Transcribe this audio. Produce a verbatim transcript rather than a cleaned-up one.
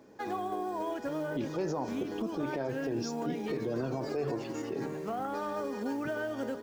Il présente toutes les caractéristiques d'un inventaire officiel.